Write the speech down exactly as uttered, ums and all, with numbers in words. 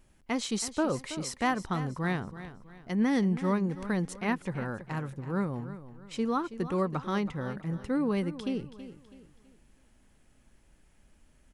As she spoke, she spat upon the ground, and then, drawing the prince after her out of the room, she locked the door behind her and threw away the key.